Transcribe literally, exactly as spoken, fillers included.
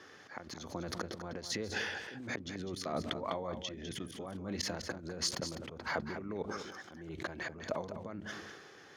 ሓንቲ ዝኾነት ከተማ ደሴ ሕጂ ዘውፅኣቶ ኣዋጅ ህፁፅ እዋን መሊሳ ከም ዘስተመልቶ ተሓቢሩሉ ኣሜሪካን ሕብረት ኣውሮፓን